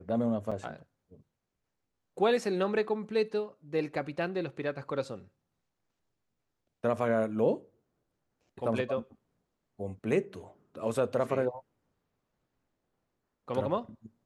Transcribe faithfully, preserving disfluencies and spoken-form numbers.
Dame una fácil. ¿Cuál es el nombre completo del capitán de los Piratas Corazón? ¿Trafalgar Law? Completo. Completo. O sea, Trafalgar. Sí. ¿Cómo, cómo?